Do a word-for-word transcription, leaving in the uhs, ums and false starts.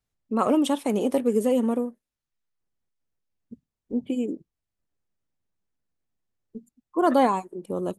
معقوله مش عارفه يعني ايه ضربه جزاء يا مروه؟ انتي الكوره ضايعه يا بنتي والله.